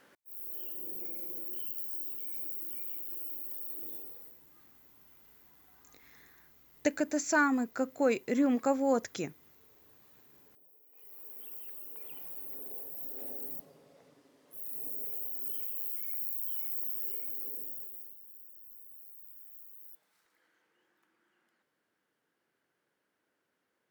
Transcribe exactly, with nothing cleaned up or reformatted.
Так это самый какой рюмка водки.